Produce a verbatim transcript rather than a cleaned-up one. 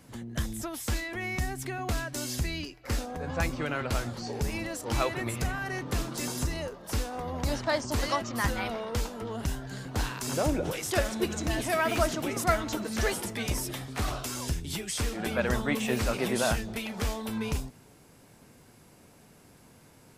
Then thank you, Enola Holmes, for helping me here. You were supposed to have forgotten that name. Enola? Don't speak to me here, otherwise you'll be thrown into the street. You look better in breeches, I'll give you that.